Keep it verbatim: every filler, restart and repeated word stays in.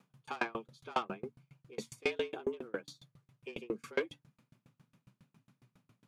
black-tailed starling is fairly omnivorous, eating fruit,